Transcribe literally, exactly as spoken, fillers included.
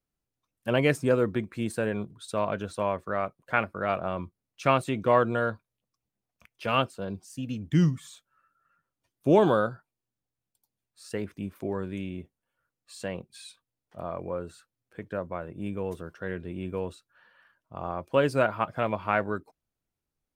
And I guess the other big piece I didn't saw, I just saw, I forgot, kind of forgot. Um, Chauncey Gardner Johnson, C D Deuce, former safety for the Saints, uh, was picked up by the Eagles or traded to the Eagles. Uh, plays that kind of a hybrid